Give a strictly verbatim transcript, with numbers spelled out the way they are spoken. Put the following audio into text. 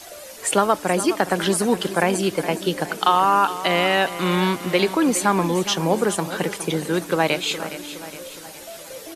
Слова «паразит», а также звуки паразиты, такие как «а», «э», «м», далеко не самым лучшим образом характеризуют говорящего.